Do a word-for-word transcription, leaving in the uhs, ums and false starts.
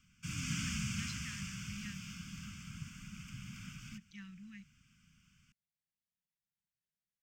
ราชการรู้หรือยังหยุดยาวด้วย